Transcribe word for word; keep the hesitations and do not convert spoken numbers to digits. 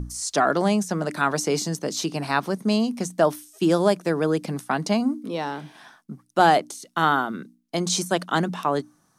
startling, some of the conversations that she can have with me, because they'll feel like they're really confronting. Yeah. But, um, and she's like unapologetic.